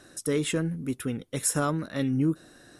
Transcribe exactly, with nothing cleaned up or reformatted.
station between Exham and Newcastle.